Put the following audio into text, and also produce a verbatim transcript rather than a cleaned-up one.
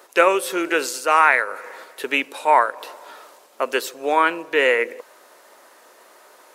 those who desire to be part of this one big